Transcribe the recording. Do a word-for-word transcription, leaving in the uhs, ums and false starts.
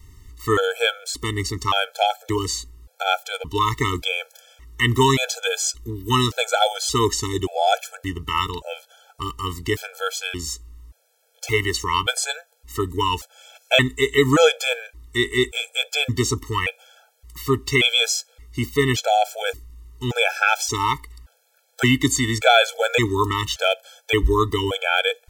for him spending some time talking to us after the Blackout game. And going into this, one of the things I was so excited to watch would be the battle of uh, of Giffen versus Tavius Robinson for Guelph. And it, it really didn't it, it, it didn't disappoint. For Tavius, he finished off with only a half sack. But you could see these guys, when they were matched up, they were going at it.